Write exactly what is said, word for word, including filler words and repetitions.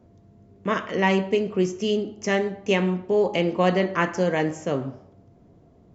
Mak Lai Peng Christine Gan Thiam Poh and Gordon Arthur Ransome